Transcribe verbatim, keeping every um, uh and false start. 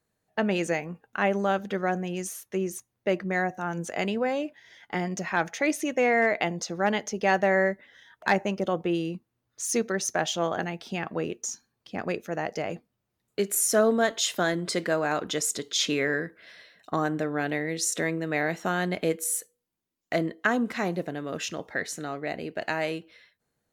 Amazing. I love to run these these big marathons anyway, and to have Tracy there and to run it together, I think it'll be super special, and I can't wait. Can't wait for that day. It's so much fun to go out just to cheer on the runners during the marathon. It's, and I'm kind of an emotional person already, but I